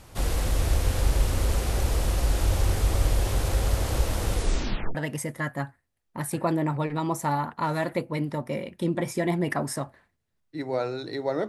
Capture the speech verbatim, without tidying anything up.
De qué se trata. Así cuando nos volvamos a, a ver te cuento qué, qué impresiones me causó. Igual, igual me